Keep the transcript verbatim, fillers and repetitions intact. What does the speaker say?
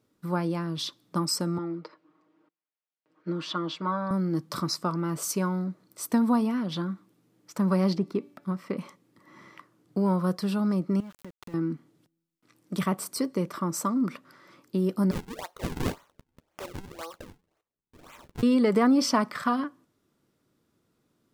voyage dans ce monde. Nos changements, notre transformation, c'est un voyage, hein? C'est un voyage d'équipe, en fait, où on va toujours maintenir cette euh, gratitude d'être ensemble et honorer. Et le dernier chakra,